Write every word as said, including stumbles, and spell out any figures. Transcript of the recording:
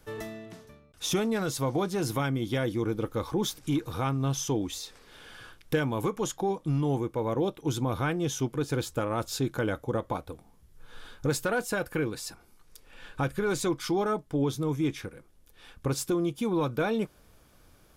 Сёння на Свабодзе з вами я, Юрый Дракахруст і Ганна Соусь. Тэма выпуску – новы паварот у змаганні супраць рэстарацыі каля курапатаў. Рэстарацыя адкрылася. Адкрылася учора позна ўвечары. Прадстаўнікі ўладальнік